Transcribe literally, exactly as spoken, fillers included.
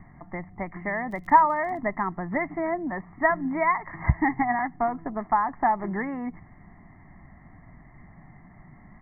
This picture, the color, the composition, the subjects, and our folks at the Fox Hub agreed